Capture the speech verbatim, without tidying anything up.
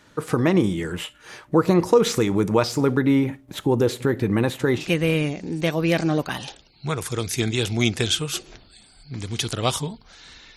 For many years, working closely with West Liberty School District Administration. De, de gobierno local. Bueno, fueron cien días muy intensos, de mucho trabajo.